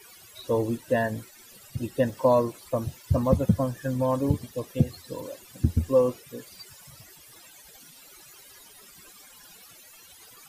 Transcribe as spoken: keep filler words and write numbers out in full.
So we can we can call some some other function module. Okay, so I can close this.